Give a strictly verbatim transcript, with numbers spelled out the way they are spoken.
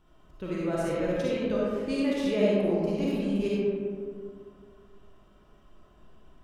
otto virgola sei per cento in C I A i conti definiti